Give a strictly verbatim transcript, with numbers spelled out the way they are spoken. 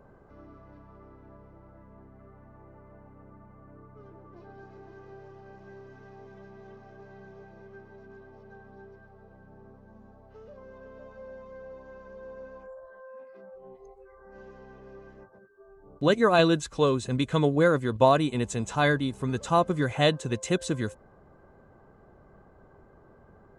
Let your eyelids close and become aware of your body in its entirety from the top of your head to the tips of your feet.